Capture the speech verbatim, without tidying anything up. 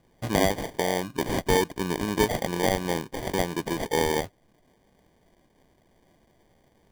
Smartphone is used in the English and Romance languages area.